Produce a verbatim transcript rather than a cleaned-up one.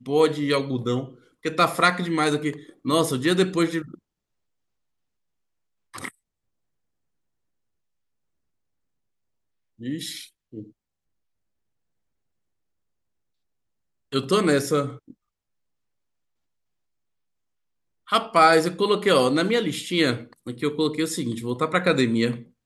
pó de algodão, porque tá fraca demais aqui. Nossa, o dia depois de. Ixi, eu tô nessa. Rapaz, eu coloquei, ó, na minha listinha, aqui eu coloquei o seguinte: voltar pra academia.